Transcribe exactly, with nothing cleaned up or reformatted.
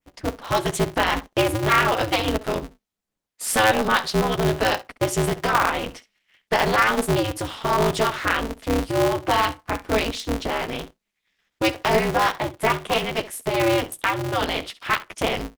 to a positive birth is now available. So much more than a book, this is a guide that allows me to hold your hand through your birth preparation journey with over a decade of experience and knowledge packed in.